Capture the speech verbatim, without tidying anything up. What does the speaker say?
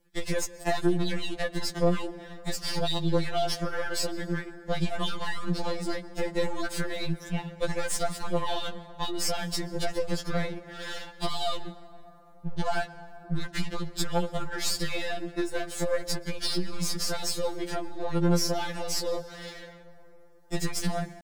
Because everything you need at this point is clean, like an entrepreneur to some degree. Like even all my employees, like they, they work for me, yeah. But they got stuff going on on the side too, which I think is great. Um, but what people don't understand is that for it to be truly successful, become more than a side hustle, it takes time.